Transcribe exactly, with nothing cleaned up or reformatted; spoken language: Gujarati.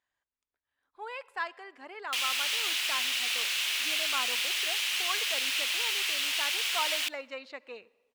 હું એક સાયકલ ઘરે લાવવા માટે ઉત્સાહિત હતો, જેને મારો પુત્ર ફોલ્ડ કરી શકે અને તેની સાથે કોલેજ લઈ જઈ શકે.